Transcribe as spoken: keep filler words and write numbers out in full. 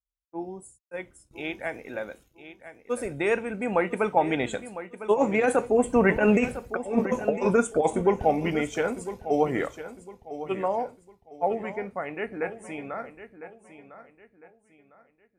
two, six, eight and eleven. So see, there will be multiple combinations. So we are supposed to return the count of all these possible combinations over here. So now how we can find it? Let's see now. Let's see now. Let's see now.